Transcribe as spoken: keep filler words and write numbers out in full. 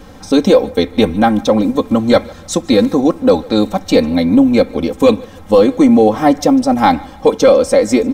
giới thiệu về tiềm năng trong lĩnh vực nông nghiệp, xúc tiến thu hút đầu tư phát triển ngành nông nghiệp của địa phương với quy mô hai trăm gian hàng. Hội chợ sẽ diễn